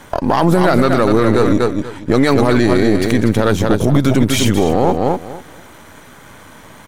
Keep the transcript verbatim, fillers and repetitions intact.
뭐 아무 생각 안 나더라고요. 그러니까, 그러니까 영양 관리 특히 좀 잘하시고 고기도 좀 드시고.